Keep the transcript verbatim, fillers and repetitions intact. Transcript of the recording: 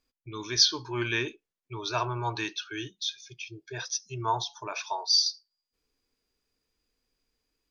Nos vaisseaux brûlés, nos armements détruits, ce fut une perte immense pour la France.